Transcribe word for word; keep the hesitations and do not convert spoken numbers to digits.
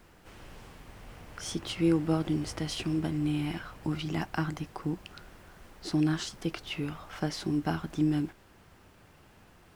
Située au bord d'une station balnéaire aux villas art déco, son architecture façon barre d'immeuble